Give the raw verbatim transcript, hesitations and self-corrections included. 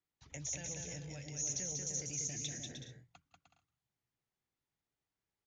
and settled in what is still the city center.